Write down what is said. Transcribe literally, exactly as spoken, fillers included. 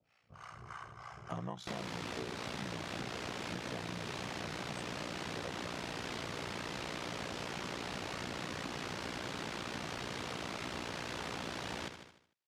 Un ensemble de